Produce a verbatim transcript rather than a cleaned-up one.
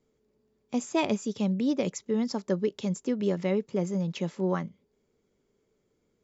As sad as it can be the experience of the week can still be a very pleasant and cheerful one